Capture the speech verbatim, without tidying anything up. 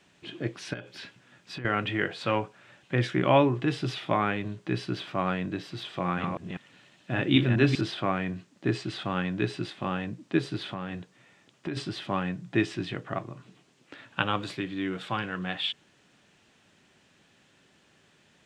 except say around here. So basically all this is fine, this is fine, this is fine, uh, even this is fine, this is fine, this is fine, this is fine, this is fine, this is your problem. And obviously if you do a finer mesh,